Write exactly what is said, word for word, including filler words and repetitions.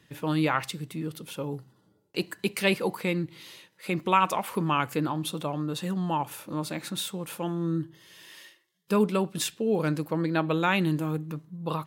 Het heeft wel een jaartje geduurd of zo. Ik, ik kreeg ook geen, geen plaat afgemaakt in Amsterdam. Dat is heel maf. Dat was echt een soort van doodlopend spoor. En toen kwam ik naar Berlijn en daar brak